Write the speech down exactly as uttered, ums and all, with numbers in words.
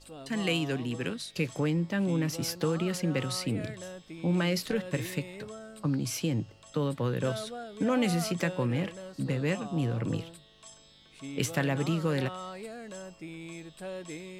¿Han leído libros que cuentan unas historias inverosímiles? Un maestro es perfecto, omnisciente, todopoderoso. No necesita comer, beber ni dormir. Está al abrigo de la